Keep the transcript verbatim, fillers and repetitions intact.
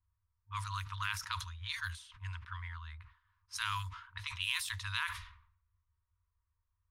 over like the last couple of years in the Premier League. So I think the answer to that